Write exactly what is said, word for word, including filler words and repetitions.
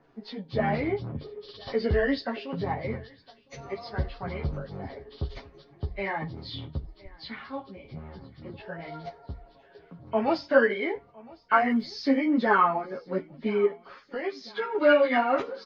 Today is a very special day. It's my twentieth birthday. And to help me in turning almost thirty, I am sitting down with the Crystal Williams